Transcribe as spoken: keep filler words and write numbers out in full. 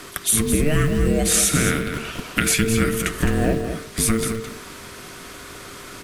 The more and more sad as he left her that